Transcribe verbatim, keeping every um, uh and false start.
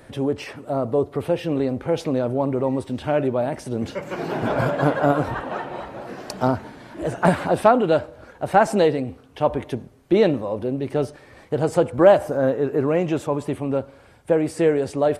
to which uh, both professionally and personally I've wandered almost entirely by accident. uh, uh, I, I found it a, a fascinating topic to be involved in because it has such breadth. Uh, it, it ranges obviously from the very serious life